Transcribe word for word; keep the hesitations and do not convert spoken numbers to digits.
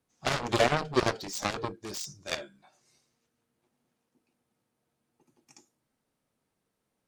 I'm glad we have decided this then.